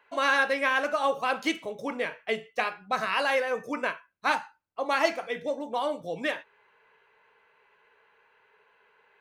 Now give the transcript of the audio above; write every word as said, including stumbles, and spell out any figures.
มาในงานแล้วก็เอาความคิดของคุณเนี่ยไอ้จากมหาลัยอะไรของคุณน่ะฮะเอามาให้กับไอ้พวกลูกน้องของผมเนี่ย